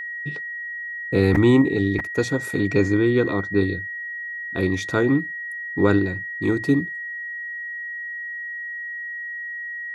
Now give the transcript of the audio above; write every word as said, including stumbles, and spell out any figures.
آه، مين اللي اكتشف الجاذبية الأرضية؟ أينشتاين ولا نيوتن؟